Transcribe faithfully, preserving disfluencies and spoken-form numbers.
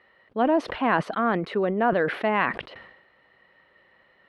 Let us pass on to another fact.